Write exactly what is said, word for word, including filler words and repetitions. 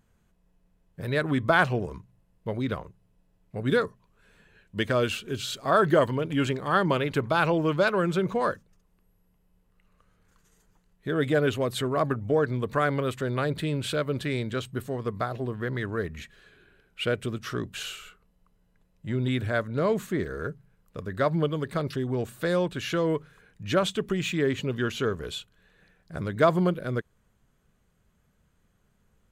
And yet we battle them. Well, we don't. Well, we do. Because it's our government using our money to battle the veterans in court. Here again is what Sir Robert Borden, the Prime Minister in nineteen seventeen, just before the Battle of Vimy Ridge, said to the troops, "You need have no fear that the government and the country will fail to show just appreciation of your service, and the government and the